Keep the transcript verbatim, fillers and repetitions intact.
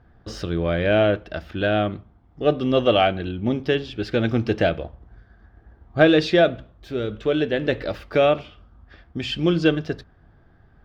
روايات، افلام، بغض النظر عن المنتج، بس انا كنت اتابعه. وهاي الاشياء بتولد عندك افكار مش ملزم انت